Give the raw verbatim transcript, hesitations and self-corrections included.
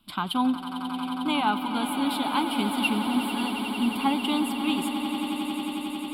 查中，内尔福格斯是安全咨询公司 Intelligence Risk